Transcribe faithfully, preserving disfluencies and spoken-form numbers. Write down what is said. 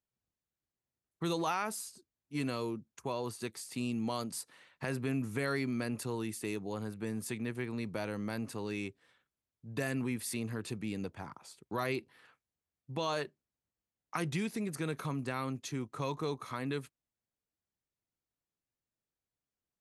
for the last, you know, twelve, sixteen months has been very mentally stable and has been significantly better mentally than we've seen her to be in the past, right? But I do think it's going to come down to Coco kind of